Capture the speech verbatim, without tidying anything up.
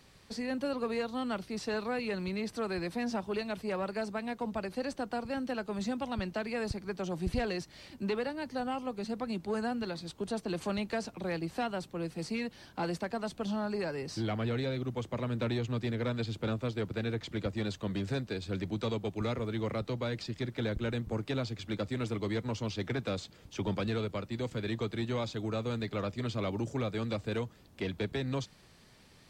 El presidente del Gobierno, Narcís Serra, y el ministro de Defensa, Julián García Vargas, van a comparecer esta tarde ante la Comisión Parlamentaria de Secretos Oficiales. Deberán aclarar lo que sepan y puedan de las escuchas telefónicas realizadas por el CSID a destacadas personalidades. La mayoría de grupos parlamentarios no tiene grandes esperanzas de obtener explicaciones convincentes. El diputado popular, Rodrigo Rato, va a exigir que le aclaren por qué las explicaciones del Gobierno son secretas. Su compañero de partido, Federico Trillo, ha asegurado en declaraciones a la Brújula de Onda Cero que el P P no...